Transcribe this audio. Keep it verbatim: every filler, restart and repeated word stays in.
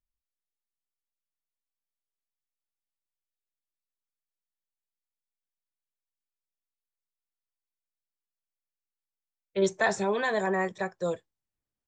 Estás a una de ganar el tractor.